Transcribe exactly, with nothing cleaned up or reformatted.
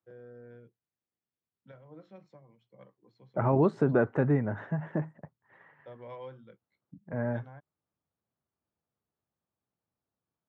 آآ لأ، هو ده سؤال صعب مش تعرفه، بس هو سؤال أهو بُص بقى ابتدينا. طَب أقول لك، آه. أنا ع